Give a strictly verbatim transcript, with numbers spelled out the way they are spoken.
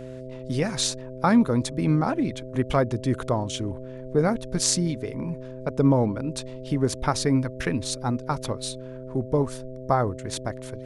"Yes, I'm going to be married," replied the Duc d'Anjou, without perceiving at the moment he was passing the Prince and Athos, who both bowed respectfully.